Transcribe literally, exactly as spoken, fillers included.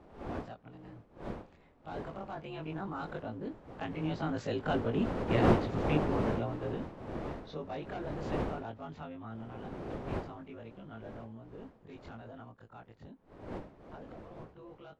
Start பண்ணுங்கள். இப்போ அதுக்கப்புறம் பார்த்தீங்க அப்படின்னா மார்க்கெட் வந்து கண்டினியூஸாக அந்த செல் கால் படி இறங்கிச்சு. ஃபிஃப்டீன் டூ ஹண்ட்ரட்ல வந்தது. ஸோ பை கால் வந்து செல் கால் அட்வான்ஸாகவே மாறினால ஃபிஃப்டீன் செவன்ட்டி வரைக்கும் நல்ல டவுன் வந்து ரீச் ஆனதை நமக்கு காட்டுச்சு. அதுக்கப்புறம் ஒரு டூ ஓ கிளாக்